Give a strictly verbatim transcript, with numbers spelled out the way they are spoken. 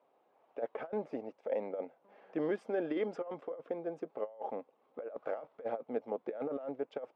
der kann sich nicht verändern. Die müssen den Lebensraum vorfinden, den sie brauchen. Weil Attrappe hat mit moderner Landwirtschaft